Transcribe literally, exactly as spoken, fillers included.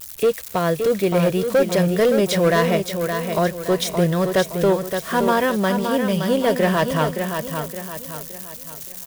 एक पालतू गिलहरी को जंगल में छोड़ा है और कुछ दिनों तक तो हमारा मन ही नहीं लग रहा था।